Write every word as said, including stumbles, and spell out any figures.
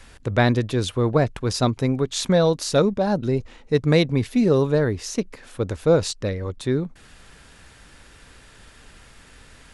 The bandages were wet with something which smelled so badly it made me feel very sick for the first day or two.